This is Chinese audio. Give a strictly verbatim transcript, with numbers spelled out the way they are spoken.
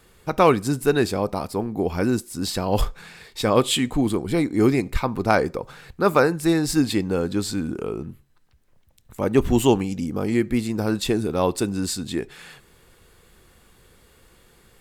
他到底是真的想要打中国，还是只想要想要去库存？我现在有点看不太懂。那反正这件事情呢，就是呃，反正就扑朔迷离嘛，因为毕竟它是牵扯到政治事件。